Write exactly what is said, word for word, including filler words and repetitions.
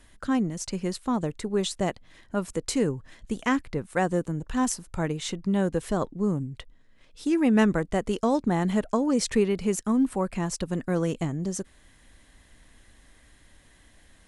kindness to his father to wish that, of the two, the active rather than the passive party should know the felt wound. He remembered that the old man had always treated his own forecast of an early end as a